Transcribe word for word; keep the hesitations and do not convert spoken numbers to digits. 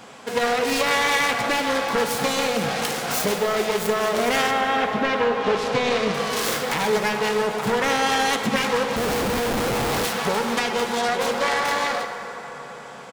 صدایت منو کشته، صدای ظاهرت منو کشته، حلقمه و کرت منو کشته، گنبد و ماردت